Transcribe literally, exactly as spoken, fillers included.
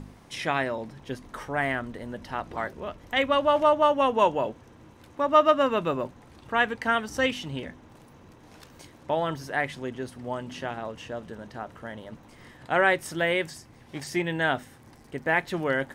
child just crammed in the top part. Whoa. Hey, whoa, whoa, whoa, whoa, whoa, whoa, whoa. Whoa, whoa, whoa, whoa, whoa, whoa, whoa. Private conversation here. Ball arms is actually just one child shoved in the top cranium. Alright, slaves. We've seen enough. Get back to work,